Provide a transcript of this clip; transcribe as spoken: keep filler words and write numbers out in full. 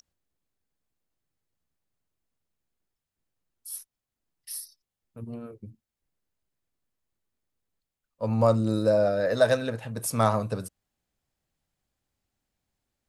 تمام. امال آه، ايه الاغاني اللي بتحب تسمعها وانت بتذاكر؟